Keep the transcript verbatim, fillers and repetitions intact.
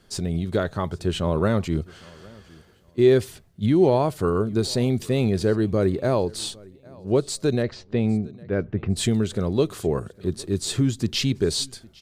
listening, you've got competition all around you. If you offer the same thing as everybody else, what's the next thing that the consumer is going to look for? It's it's who's the cheapest